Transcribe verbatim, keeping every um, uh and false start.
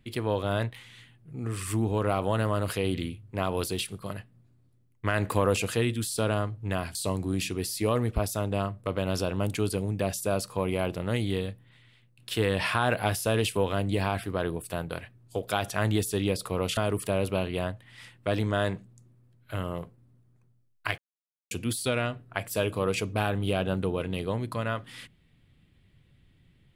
که واقعا روح و روان منو خیلی نوازش میکنه. من کاراشو خیلی دوست دارم، نحوسانگوییشو بسیار میپسندم و به نظر من جزء اون دسته از کارگرداناییه که هر اثرش واقعا یه حرفی برای گفتن داره. خب قطعا یه سری از کاراش معروف تر از بقیه‌ان، ولی من اکثرشو دوست دارم، اکثر کاراشو برمیگردم دوباره نگاه میکنم.